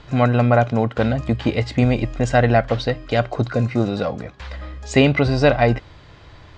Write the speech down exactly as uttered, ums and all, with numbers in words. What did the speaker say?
Model number आप note करना, क्योंकि एचपी में इतने सारे लैपटॉप्स है कि आप खुद कंफ्यूज हो जाओगे। सेम प्रोसेसर आई